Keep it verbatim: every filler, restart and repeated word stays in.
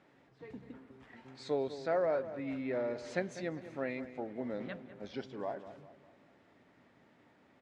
So, Sarah, the uh, Sensium frame for women yep. has just arrived.